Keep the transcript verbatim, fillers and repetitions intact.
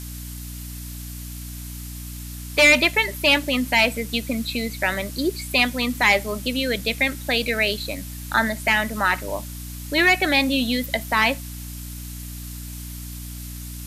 There are different sampling sizes you can choose from, and each sampling size will give you a different play duration on the sound module. We recommend you use a size